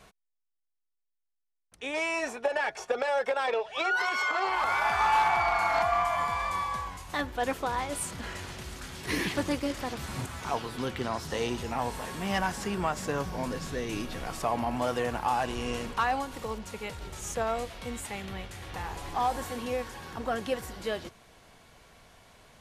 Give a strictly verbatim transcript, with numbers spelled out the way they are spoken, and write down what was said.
Is the next American Idol in this group? I have butterflies. But they're good butterflies. I was looking on stage and I was like, man, I see myself on the stage, and I saw my mother in the audience. I want the golden ticket so insanely bad. All this in here, I'm gonna give it to the judges.